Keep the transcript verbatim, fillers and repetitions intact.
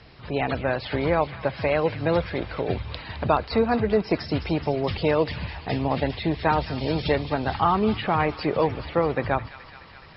The anniversary of the failed military coup. About two hundred sixty people were killed and more than two thousand injured when the army tried to overthrow the government.